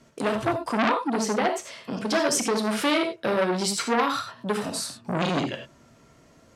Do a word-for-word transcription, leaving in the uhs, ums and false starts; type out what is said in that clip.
Et leur point commun de ces dates, on peut dire, c'est qu'elles ont fait euh, l'histoire de France. Oui.